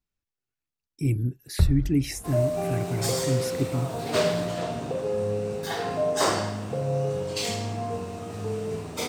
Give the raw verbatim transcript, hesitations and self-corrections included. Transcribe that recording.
Im südlichsten Verbreitungsgebiet